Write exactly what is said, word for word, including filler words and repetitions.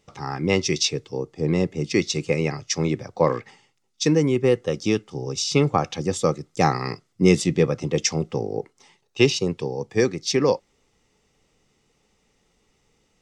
당面具企图表面配具企业样穷一百个真的你被的基图新华茶叶所讲你最别把听着穷度提醒度票个记录